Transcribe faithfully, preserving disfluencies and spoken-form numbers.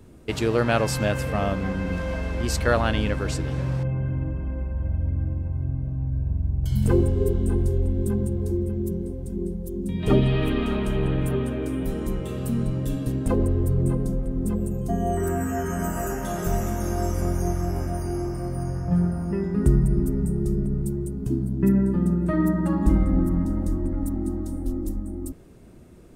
A jeweler metalsmith from East Carolina University.